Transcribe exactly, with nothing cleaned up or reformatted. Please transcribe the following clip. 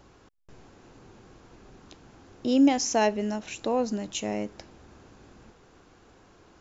имя савинов что означает